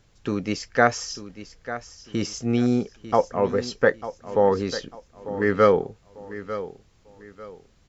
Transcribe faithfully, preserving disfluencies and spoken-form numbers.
to discuss his knee out of respect for his rival.